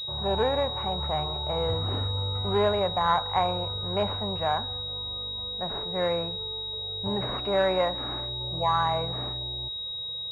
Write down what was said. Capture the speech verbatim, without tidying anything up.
The voodoo painting is really about a messenger, this very mysterious, wise